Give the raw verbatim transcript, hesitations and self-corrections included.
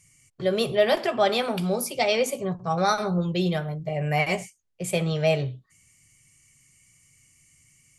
Lo, mi- lo nuestro poníamos música y hay veces que nos tomábamos un vino, ¿me entendés? Ese nivel.